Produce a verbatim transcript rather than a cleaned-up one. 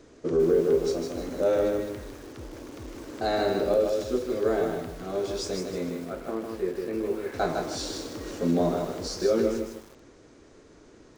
or a river or something. Um, and I was just looking around, and I was just thinking, I can't see a single house for miles. The only